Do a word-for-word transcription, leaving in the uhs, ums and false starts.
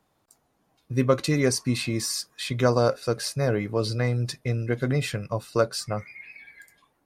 The bacteria species "Shigella flexneri" was named in recognition of Flexner.